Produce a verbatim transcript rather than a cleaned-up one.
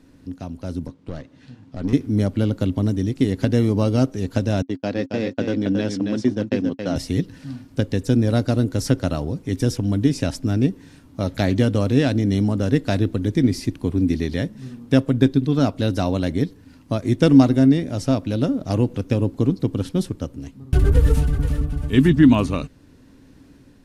कामकाज बघतोय आणि मी आपल्याला कल्पना दिली की एखाद्या विभागात एखाद्या अधिकाऱ्याच्या एखाद्या निर्णयासंबंधी जर काही मुद्दा असेल तर त्याचं निराकरण कसं करावं याच्यासंबंधी शासनाने कायद्याद्वारे आणि नियमाद्वारे कार्यपद्धती निश्चित करून दिलेली आहे. त्या पद्धतीतून आपल्याला जावं लागेल. इतर मार्गाने असा आपल्याला आरोप प्रत्यारोप करून तो प्रश्न सुटत नाही. एबीपी माझा.